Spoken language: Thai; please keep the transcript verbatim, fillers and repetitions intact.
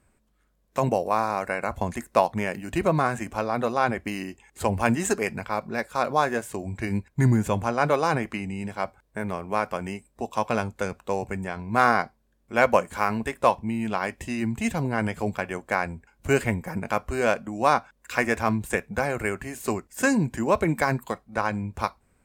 ต้องบอกว่ารายรับของ TikTok เนี่ยอยู่ที่ประมาณ สี่พัน ล้านดอลลาร์ในปี สองพันยี่สิบเอ็ด นะครับและคาดว่าจะสูงถึง หนึ่งหมื่นสองพัน ล้านดอลลาร์ในปีนี้นะครับแน่นอนว่าตอนนี้พวกเขากำลังเติบโตเป็นอย่างมากและบ่อยครั้ง TikTok มีหลายทีมที่ทำงานในโครงการเดียวกันเพื่อแข่งกันนะครับเพื่อดูว่าใครจะทำเสร็จได้เร็วที่สุดซึ่งถือว่าเป็นการกดดันผลัก